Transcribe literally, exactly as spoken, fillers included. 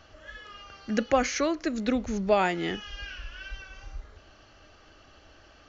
да пошел ты вдруг в бане